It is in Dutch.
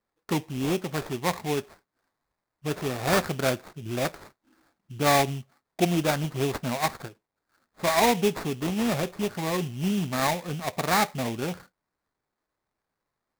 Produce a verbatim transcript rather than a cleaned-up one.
kopieert of als je wachtwoord wat je hergebruikt lept, dan kom je daar niet heel snel achter. Voor al dit soort dingen heb je gewoon minimaal een apparaat nodig